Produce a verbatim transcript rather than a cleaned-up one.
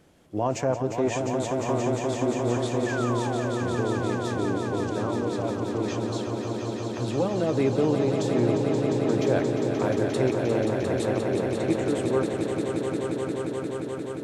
Launch applications, workstations, the ability to close down those applications, as well now the ability to project, either take in or take in teachers' work,